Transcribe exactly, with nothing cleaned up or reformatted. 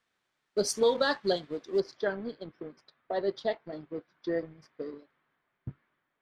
The Slovak language was strongly influenced by the Czech language during this period.